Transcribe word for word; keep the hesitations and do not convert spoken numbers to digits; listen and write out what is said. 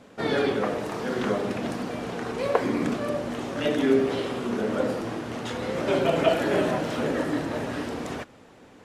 There we go. There we go. Thank you.